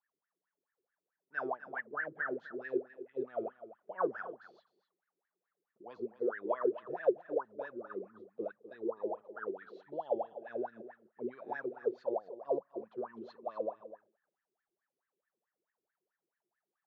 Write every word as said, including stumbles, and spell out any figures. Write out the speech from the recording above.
Now, my, my grandparents lived in a farmhouse. Wasn't very large. It had four bedrooms, but they were fairly small. And when, when you add that all up in terms of